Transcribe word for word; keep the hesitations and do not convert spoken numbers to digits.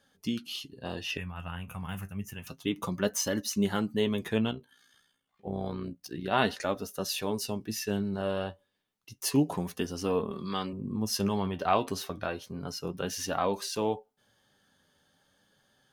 Schema reinkommen, einfach damit sie den Vertrieb komplett selbst in die Hand nehmen können. Und ja, ich glaube, dass das schon so ein bisschen äh, die Zukunft ist. Also man muss ja nur mal mit Autos vergleichen. Also da ist es ja auch so,